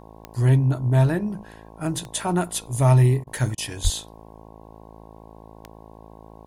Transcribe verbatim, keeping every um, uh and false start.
Bryn Melyn and Tanat Valley coaches.